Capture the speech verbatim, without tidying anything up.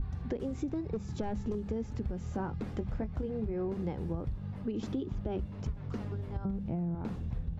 The incident is just latest to Basark, the crackling rail network, which dates back to colonial era.